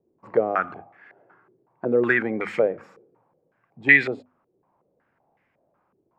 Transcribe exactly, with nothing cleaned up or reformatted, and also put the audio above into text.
of God, and they're leaving the faith. Jesus